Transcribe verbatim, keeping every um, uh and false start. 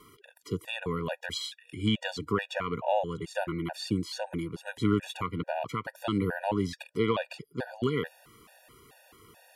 to Theodore, like, there's, he does a great job at all that he's done. I mean, I've seen so many of his movies. We were just talking about Tropic Thunder and all these, they're like, they're hilarious.